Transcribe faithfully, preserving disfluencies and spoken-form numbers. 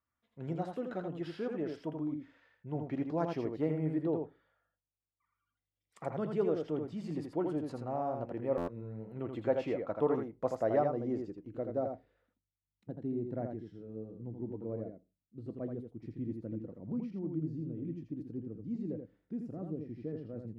Не настолько оно дешевле, чтобы, ну, переплачивать. Я имею в виду, одно дело, что дизель используется на, например, ну, тягаче, который постоянно ездит. И когда ты тратишь, ну, грубо говоря, за поездку четыреста литров обычного бензина или четыреста литров дизеля, ты сразу ощущаешь разницу